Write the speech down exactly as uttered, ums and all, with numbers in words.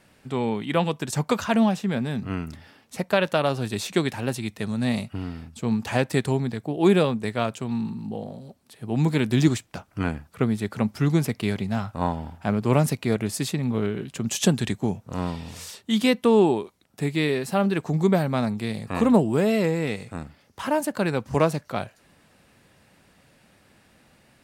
또 이런 것들을 적극 활용하시면은 음. 색깔에 따라서 이제 식욕이 달라지기 때문에 음. 좀 다이어트에 도움이 되고 오히려 내가 좀 뭐 몸무게를 늘리고 싶다. 네. 그럼 이제 그런 붉은색 계열이나 어. 아니면 노란색 계열을 쓰시는 걸 좀 추천드리고 어. 이게 또 되게 사람들이 궁금해할 만한 게 네. 그러면 왜 네. 파란 색깔이나 보라 색깔